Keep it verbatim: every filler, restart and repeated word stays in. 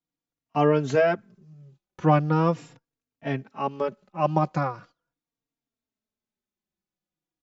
Aurangzeb, Pranav, and Amartya.